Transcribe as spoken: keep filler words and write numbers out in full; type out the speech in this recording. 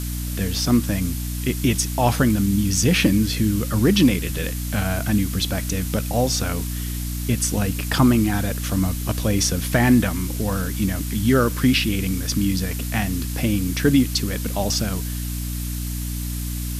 there's something, it, it's offering the musicians who originated it uh, a new perspective, but also it's like coming at it from a, a place of fandom, or, you know, you're appreciating this music and paying tribute to it, but also